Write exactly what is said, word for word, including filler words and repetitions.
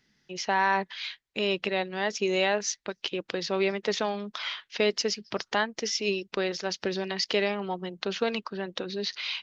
organizar, eh, crear nuevas ideas, porque pues obviamente son fechas importantes y pues las personas quieren momentos únicos, entonces